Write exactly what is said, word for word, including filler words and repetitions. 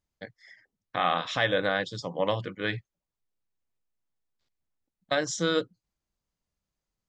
啊害人啊还是什么咯，对不对？但是